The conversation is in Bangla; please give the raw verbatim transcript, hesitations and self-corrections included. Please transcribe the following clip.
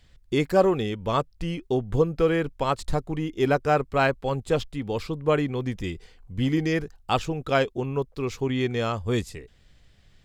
এ কারণে বাঁধটি অভ্যন্তরের পাঁচঠাকুরি এলাকার প্রায় পঞ্চাশটি বসতবাড়ি নদীতে বিলীনের আশঙ্কায় অন্যত্র সরিয়ে নেয়া হয়েছে